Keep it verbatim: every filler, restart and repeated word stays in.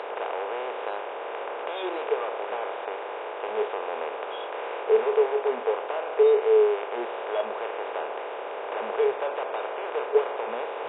la obesa, tiene que vacunarse en estos momentos. El otro grupo importante eh, es la mujer gestante. La mujer gestante a partir del cuarto mes